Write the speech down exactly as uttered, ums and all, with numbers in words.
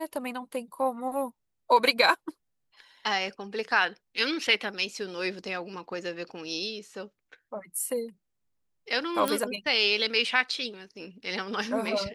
também não tem como obrigar. Ah, é complicado. Eu não sei também se o noivo tem alguma coisa a ver com isso. Pode ser. Eu não, não, Talvez não alguém. sei, ele é meio chatinho, assim. Ele é um noivo meio Aham.